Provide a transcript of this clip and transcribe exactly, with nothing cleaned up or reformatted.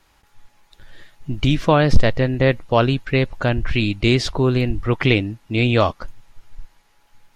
DeForest attended Poly Prep Country Day School in Brooklyn, New York.